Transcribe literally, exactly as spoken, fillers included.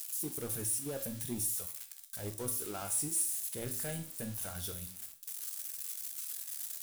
si profesia pentristo kaj postlasis kelkajn pentraĵojn.